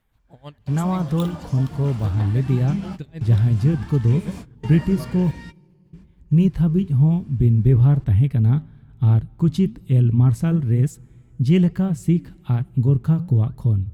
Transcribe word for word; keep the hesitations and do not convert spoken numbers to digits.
ᱱᱟᱣᱟ ᱫᱚᱞ ᱠᱷᱚᱱ ᱠᱚ ᱵᱟᱦᱟᱞ ᱞᱮᱫᱮᱭᱟ, ᱡᱟᱦᱟᱸᱭ ᱡᱟᱹᱛ ᱠᱚᱫᱚ ᱵᱨᱤᱴᱤᱥ ᱠᱚ ᱱᱤᱛ ᱦᱟᱹᱵᱤᱡ ᱦᱚᱸ ᱵᱤᱱ ᱵᱮᱣᱦᱟᱨ ᱛᱟᱦᱮᱸ ᱠᱟᱱᱟ ᱟᱨ ᱠᱩᱪᱤᱛ ᱮᱞ ᱢᱟᱨᱥᱟᱞ ᱨᱮᱥ ᱡᱮᱞᱮᱠᱟ ᱥᱤᱠᱷ ᱟᱨ ᱜᱳᱨᱠᱷᱟ ᱠᱚᱣᱟᱜ ᱠᱷᱚᱱ ᱾